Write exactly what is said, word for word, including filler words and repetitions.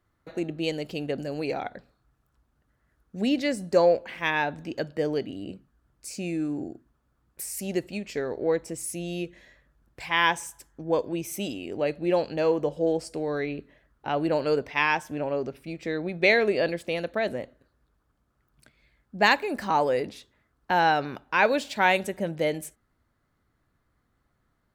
likely to be in the kingdom than we are. We just don't have the ability to see the future or to see past what we see. Like, we don't know the whole story. Uh, we don't know the past. We don't know the future. We barely understand the present. Back in college, um, I was trying to convince